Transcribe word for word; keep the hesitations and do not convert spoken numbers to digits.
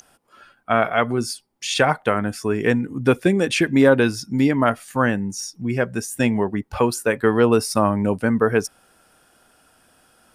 I, I was shocked, honestly. And the thing that tripped me out is me and my friends, we have this thing where we post that Gorillaz song, November Has